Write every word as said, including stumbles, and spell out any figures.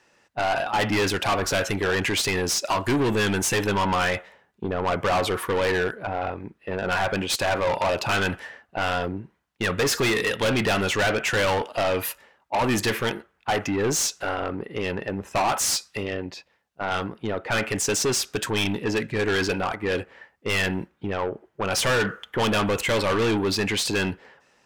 uh, ideas or topics I think are interesting is I'll Google them and save them on my, you know, my browser for later. Um, and, and I happen just to have a, a lot of time. And, um, you know, basically it led me down this rabbit trail of all these different ideas um, and, and thoughts and, um, you know, kind of consensus between is it good or is it not good. And, you know, when I started going down both trails, I really was interested in